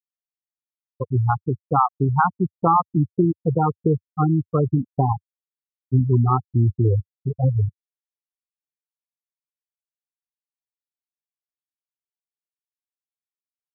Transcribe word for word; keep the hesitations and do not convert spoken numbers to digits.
But we have to stop. We have to stop and think about this unpleasant fact. We will not be here forever.